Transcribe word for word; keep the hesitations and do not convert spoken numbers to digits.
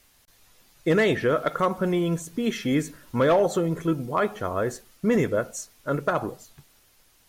In Asia, accompanying species may also include white-eyes, minivets, and babblers.